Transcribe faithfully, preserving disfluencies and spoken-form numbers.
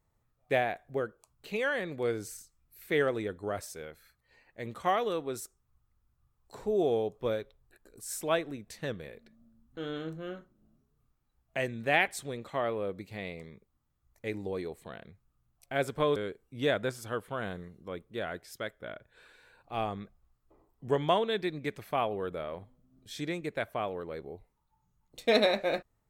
that where Karen was fairly aggressive and Carla was cool but slightly timid. Mm-hmm. And that's when Carla became a loyal friend. As opposed to, yeah, this is her friend. Like, yeah, I expect that. Um, Ramona didn't get the follower, though. She didn't get that follower label.